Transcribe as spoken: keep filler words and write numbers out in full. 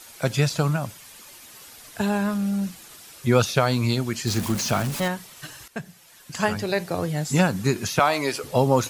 I just don't know. Um, you are sighing here, which is a good sign. Yeah. Time sighing. To let go, yes. Yeah, the sighing is almost